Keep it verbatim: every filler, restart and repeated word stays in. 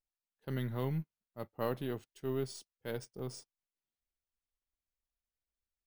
Coming home, a party of tourists passed us.